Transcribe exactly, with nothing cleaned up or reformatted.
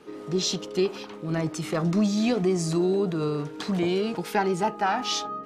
Déchiqueté, on a été faire bouillir des os de poulet pour faire les attaches.